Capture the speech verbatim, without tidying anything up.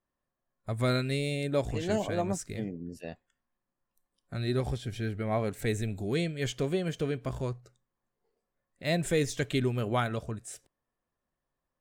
אבל אני לא חושב שאני לא מסכים. מסכים אני לא חושב שיש במרוול פייזים גרועים, יש טובים, יש טובים פחות. אין פייז שאתה כאילו אומר, וואי, אני לא יכול לצפות.